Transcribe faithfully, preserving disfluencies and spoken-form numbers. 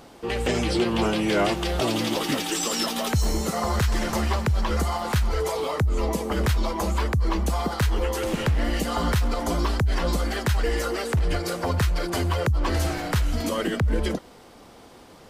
Angel Maniac on the beat.